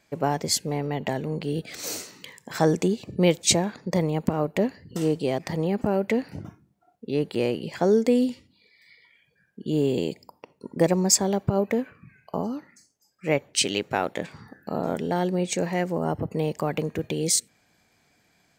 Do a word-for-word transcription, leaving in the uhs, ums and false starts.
के बाद इसमें मैं डालूँगी हल्दी, मिर्चा, धनिया पाउडर। ये गया धनिया पाउडर, ये गया ये हल्दी, ये गरम मसाला पाउडर और रेड चिली पाउडर। और लाल मिर्च जो है वो आप अपने अकॉर्डिंग टू टेस्ट